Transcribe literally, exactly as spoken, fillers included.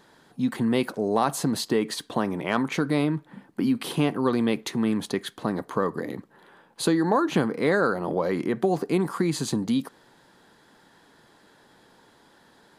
You can make lots of mistakes playing an amateur game, but you can't really make too many mistakes playing a pro game. So your margin of error, in a way, it both increases and decreases.